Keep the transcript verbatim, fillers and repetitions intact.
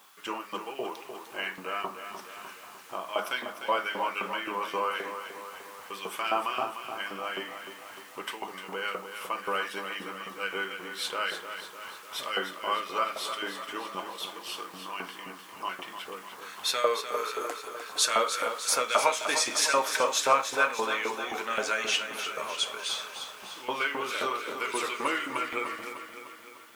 join the board, and um, uh, I think why they wanted me was I was a farmer, and they were talking about fundraising even if they do the estate. So I was asked to join the hospice in nineteen ninety-three. So, so, so, so the hospice itself got started then, or the organisation for the hospice? Well, there was a, there was a movement in